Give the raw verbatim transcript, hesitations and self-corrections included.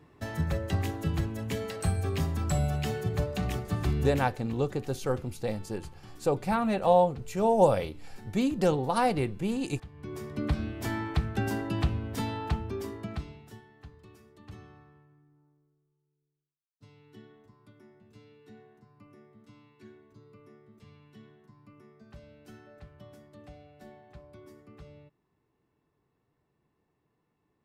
Then I can look at the circumstances. So count it all joy. Be delighted. Be